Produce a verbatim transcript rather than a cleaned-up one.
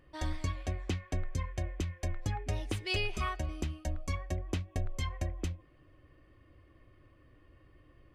Makes me happy.